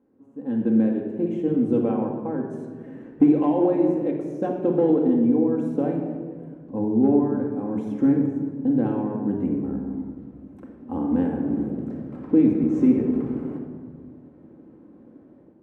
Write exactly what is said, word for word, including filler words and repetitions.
and the meditations of our hearts be always acceptable in your sight, O Lord, our strength and our Redeemer. Amen. Please be seated.